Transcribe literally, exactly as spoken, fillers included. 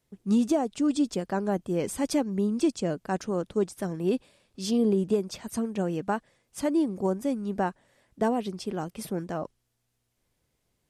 니자 주지제 강가데 사차 민지제 가초 토지장리 인리된 차창저예바 산인 권전이바 다와진치라 기손다